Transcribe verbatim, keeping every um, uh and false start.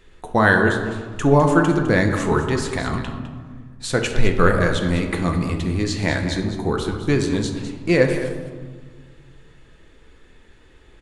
requires to offer to the bank for discount such paper as may come into his hands in the course of business if